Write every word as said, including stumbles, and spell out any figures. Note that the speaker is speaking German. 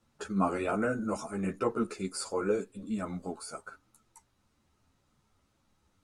Marianne noch eine Doppelkeksrolle in ihrem Rucksack.